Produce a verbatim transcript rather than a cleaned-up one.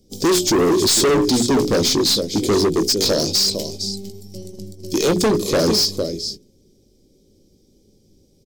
This joy is so deeply precious because of its cost. The infant Christ